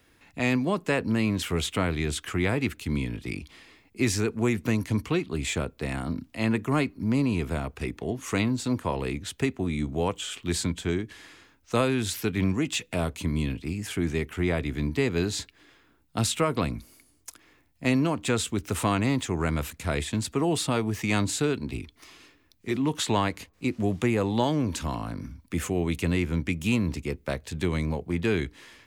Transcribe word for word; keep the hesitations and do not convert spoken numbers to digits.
And what that means for Australia's creative community is that we've been completely shut down, and a great many of our people, friends and colleagues, people you watch, listen to, those that enrich our community through their creative endeavours, are struggling. And not just with the financial ramifications, but also with the uncertainty. It looks like it will be a long time before we can even begin to get back to doing what we do.